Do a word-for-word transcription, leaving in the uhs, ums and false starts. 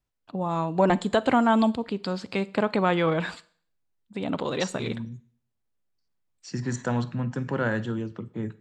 Wow. Bueno, aquí está tronando un poquito, así que creo que va a llover. Así ya no podría salir. Sí, sí es que estamos como en temporada de lluvias porque